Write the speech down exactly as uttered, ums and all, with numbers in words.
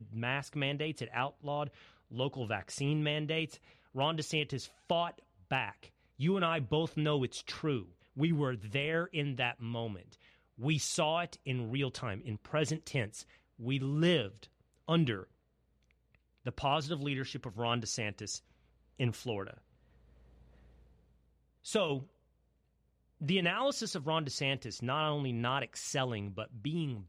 mask mandates. It outlawed local vaccine mandates. Ron DeSantis fought back. You and I both know it's true. We were there in that moment. We saw it in real time, in present tense. We lived under the positive leadership of Ron DeSantis in Florida. So the analysis of Ron DeSantis not only not excelling, but being